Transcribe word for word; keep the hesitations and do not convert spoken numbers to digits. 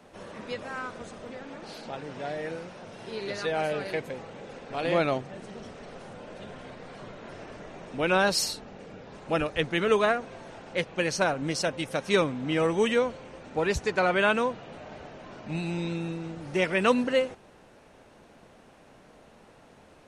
Empieza José Julián, ¿no? Vale, ya él, y que sea el jefe. ¿Vale? Bueno. Buenas. Bueno, en primer lugar, expresar mi satisfacción, mi orgullo por este talaverano mmm, de renombre